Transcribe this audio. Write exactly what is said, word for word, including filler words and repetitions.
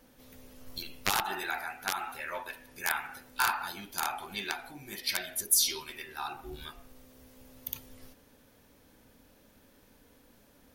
Il padre della cantante, Robert Grant, ha aiutato nella commercializzazione dell'album.